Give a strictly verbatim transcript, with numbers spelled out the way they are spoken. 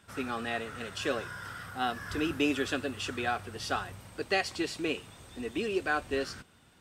thing on that in, in a chili. Um, to me, beans are something that should be off to the side. But that's just me. And the beauty about this